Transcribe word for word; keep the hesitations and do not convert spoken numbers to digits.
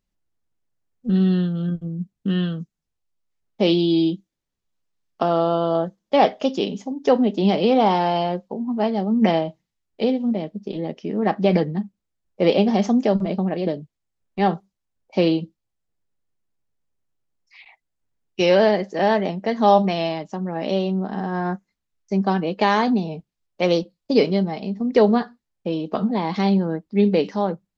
ừ, ừ. Thì ờ, tức là cái chuyện sống chung thì chị nghĩ là cũng không phải là vấn đề. Ý là vấn đề của chị là kiểu lập gia đình đó. Tại vì em có thể sống chung mà em không lập gia đình, hiểu không? Thì kiểu sẽ đang kết hôn nè, xong rồi em ờ, sinh con đẻ cái nè. Tại vì ví dụ như mà em sống chung á thì vẫn là hai người riêng biệt thôi.